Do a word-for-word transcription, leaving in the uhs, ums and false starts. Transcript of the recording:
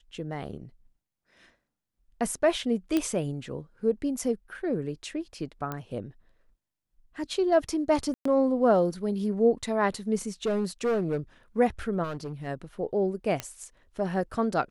Germain. Especially this angel who had been so cruelly treated by him. Had she loved him better than all the world when he walked her out of Missus Jones's drawing-room, reprimanding her before all the guests for her conduct